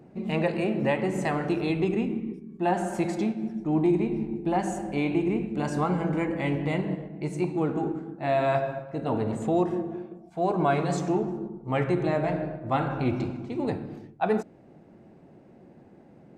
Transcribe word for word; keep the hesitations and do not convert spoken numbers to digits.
angle A, that is seventy-eight degree plus sixty-two degree plus eight degree plus one hundred ten is equal to uh, कितना हो गया जी four four minus two multiply by one eighty. ठीक हो गया। अब इन